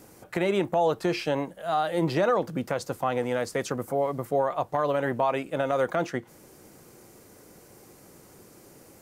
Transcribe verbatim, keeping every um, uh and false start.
Canadian politician uh, in general to be testifying in the United States or before, before a parliamentary body in another country.